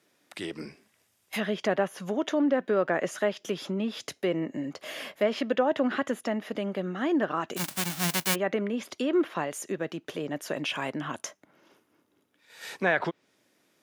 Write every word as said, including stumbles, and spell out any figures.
geben. Herr Richter, das Votum der Bürger ist rechtlich nicht bindend. Welche Bedeutung hat es denn für den Gemeinderat in Grünheide, der ja demnächst ebenfalls über die Pläne zu entscheiden hat? Naja,